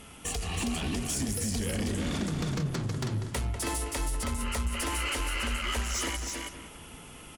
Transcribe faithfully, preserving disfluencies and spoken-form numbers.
Alexis D J.